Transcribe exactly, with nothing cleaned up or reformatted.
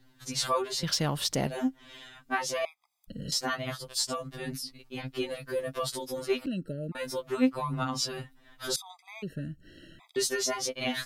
Die scholen zichzelf stellen. Maar zij uh, staan echt op het standpunt. Ja, kinderen kunnen pas tot ontwikkeling komen en tot bloei komen als ze gezond leven. Dus daar zijn ze echt